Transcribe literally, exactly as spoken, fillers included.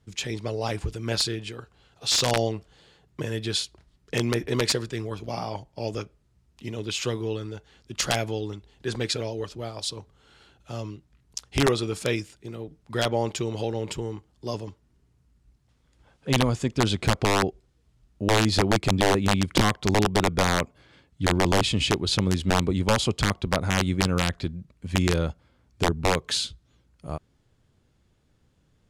who've changed my life with a message or a song. Man, it just it, ma- it makes everything worthwhile. All the, you know, the struggle and the, the travel, and it just makes it all worthwhile. So, um, heroes of the faith, you know, grab on to them, hold on to them, love them. You know, I think there's a couple ways that we can do it. You know, you've talked a little bit about your relationship with some of these men, but you've also talked about how you've interacted via their books. Uh,